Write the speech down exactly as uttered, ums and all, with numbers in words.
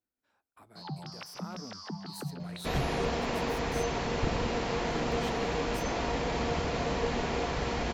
Aber in der Fahrung ist sie meistens